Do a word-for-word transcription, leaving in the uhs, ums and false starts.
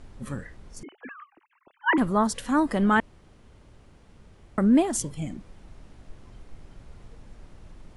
over. I have lost Falcon, my... or massive him.